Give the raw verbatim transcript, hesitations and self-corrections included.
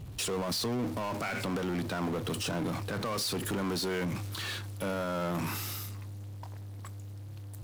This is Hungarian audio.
van szó, a párton belüli támogatottsága. Tehát az, hogy különböző uh,